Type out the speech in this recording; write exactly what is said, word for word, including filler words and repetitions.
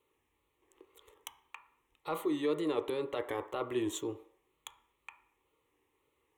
Afu i ordinateur taka tablinso.